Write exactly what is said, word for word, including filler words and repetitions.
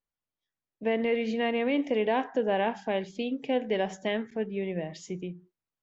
Venne originariamente redatto da Raphael Finkel della Stanford University.